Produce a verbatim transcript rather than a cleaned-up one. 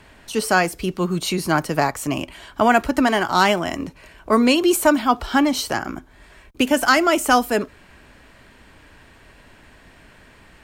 ostracize people who choose not to vaccinate. I want to put them in an island or maybe somehow punish them, because I myself am